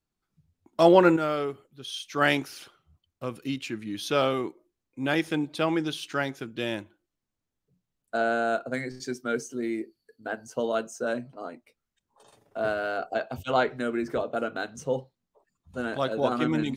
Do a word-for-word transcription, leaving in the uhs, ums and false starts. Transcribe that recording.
I want to know the strength of each of you. So, Nathan, tell me the strength of Dan. Uh, I think it's just mostly mental, I'd say. Like, uh, I, I feel like nobody's got a better mental than Like uh, what? Give me, an,